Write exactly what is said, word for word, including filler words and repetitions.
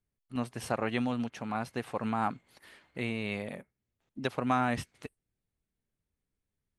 nos desarrollemos mucho más de forma, eh, de forma este,